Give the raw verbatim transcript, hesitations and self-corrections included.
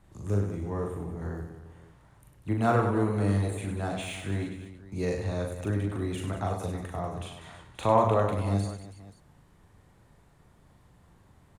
literally word for word. You're not a real man if you're not street, yet have three degrees from outside in college. Tall, dark, and handsome.